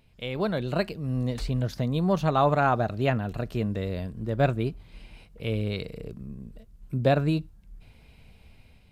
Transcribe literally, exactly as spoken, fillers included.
Eh, bueno, el Requiem, si nos ceñimos a la obra verdiana, el Requiem de, de Verdi, eh, Verdi